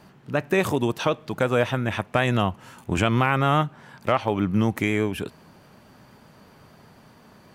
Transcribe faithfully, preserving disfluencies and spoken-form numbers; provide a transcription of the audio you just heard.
بدك تاخد وتحط وكذا يا حني حطينا وجمعنا راحوا بالبنوكي وش...